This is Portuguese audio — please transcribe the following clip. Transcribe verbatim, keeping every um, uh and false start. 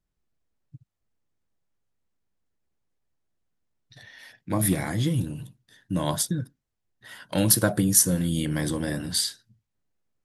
Uma viagem? Nossa. Onde você tá pensando em ir, mais ou menos?